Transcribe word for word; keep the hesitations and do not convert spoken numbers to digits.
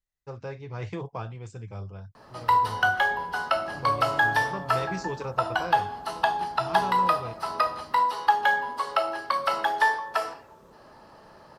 चलता है कि भाई वो पानी में से निकाल रहा है। मेरा बेटा बताओ। बढ़िया था, मतलब मैं भी सोच रहा था पता है कि कहाँ डाला होगा।